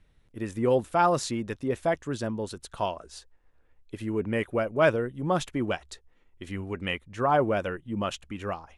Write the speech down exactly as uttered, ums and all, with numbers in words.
It is the old fallacy that the effect resembles its cause. If you would make wet weather, you must be wet. If you would make dry weather, you must be dry.